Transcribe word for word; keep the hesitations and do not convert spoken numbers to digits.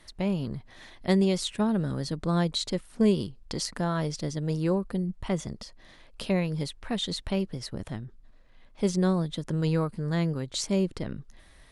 Spain, and the astronomer was obliged to flee, disguised as a Majorcan peasant, carrying his precious papers with him. His knowledge of the Majorcan language saved him.